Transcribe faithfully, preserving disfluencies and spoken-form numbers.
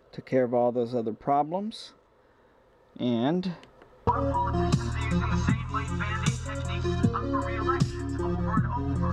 Took care of all those other problems. And